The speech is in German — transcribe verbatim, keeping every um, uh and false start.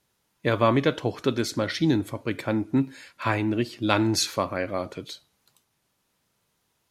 Er war mit der Tochter des Maschinenfabrikanten Heinrich Lanz verheiratet.